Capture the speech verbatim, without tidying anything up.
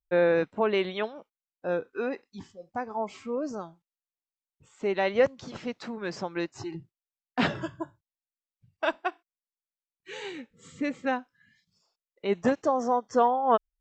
Euh, pour les lions, euh, eux, ils font pas grand-chose. C'est la lionne qui fait tout, me semble-t-il. C'est ça. Et de temps en temps,